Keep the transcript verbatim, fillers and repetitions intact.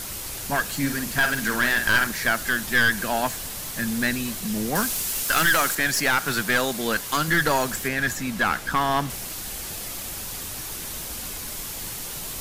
Mark Cuban, Kevin Durant, Adam Schefter, Jared Goff, and many more. The Underdog Fantasy app is available at underdog fantasy dot com.